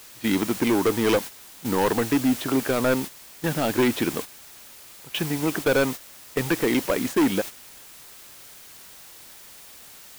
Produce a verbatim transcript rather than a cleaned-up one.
ജീവിതത്തിലുടനീളം നോർമണ്ടി ബീച്ചുകൾ കാണാൻ ഞാൻ ആഗ്രഹിച്ചിരുന്നു. പക്ഷെ നിങ്ങൾക്ക് തരാൻ എന്റെ കയ്യിൽ പൈസ ഇല്ല.